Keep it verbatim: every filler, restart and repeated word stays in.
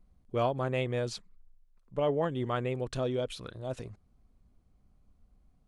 Well, my name is... But I warned you, my name will tell you absolutely nothing.